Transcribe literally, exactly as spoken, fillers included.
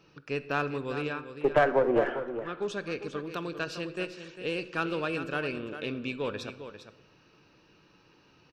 Que tal, moi bo día. Que tal, bo día. Unha cousa que, que pregunta moita xente é cando vai entrar en, en vigor esa